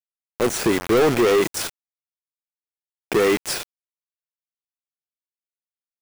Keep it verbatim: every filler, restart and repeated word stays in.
let's see, Bill Gates, Gates,